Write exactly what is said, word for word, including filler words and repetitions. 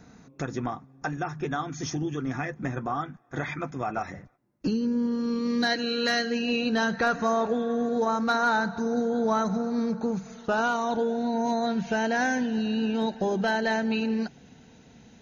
तर्जुमा, अल्लाह के नाम से शुरू जो निहायत मेहरबान रहमत वाला है। इन्नल्लज़ीना कफ़रू व मातू व हुम कुफ़्फ़ारुन फलन युक़बल मिन